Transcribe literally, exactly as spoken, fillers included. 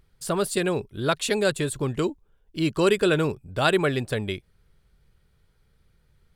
సమస్యను లక్ష్యంగా చేసుకుంటూ ఈ కోరికలను దారి మళ్లించండి.